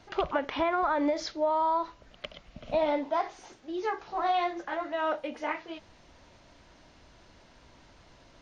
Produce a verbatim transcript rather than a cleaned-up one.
Put my panel on this wall, and that's these are plans. I don't know exactly.